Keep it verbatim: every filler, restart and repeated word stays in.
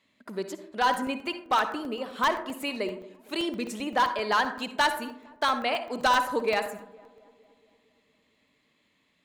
ਵਿੱਚ ਰਾਜਨੀਤਿਕ ਪਾਰਟੀ ਨੇ ਹਰ ਕਿਸੇ ਲਈ ਫ੍ਰੀ ਬਿਜਲੀ ਦਾ ਐਲਾਨ ਕੀਤਾ ਸੀ ਤਾਂ ਮੈਂ ਉਦਾਸ ਹੋ ਗਿਆ ਸੀ।